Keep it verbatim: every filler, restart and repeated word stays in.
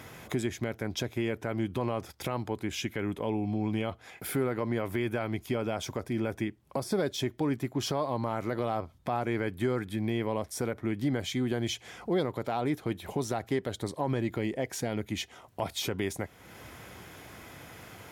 Közismerten csekély értelmű Donald Trumpot is sikerült alulmúlnia, főleg ami a védelmi kiadásokat illeti. A szövetség politikusa, a már legalább pár éve György név alatt szereplő Gyimesi ugyanis olyanokat állít, hogy hozzá képest az amerikai ex-elnök is agysebésznek